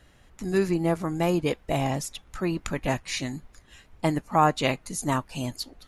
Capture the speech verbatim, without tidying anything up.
The movie never made it past pre-production, and the project is now cancelled.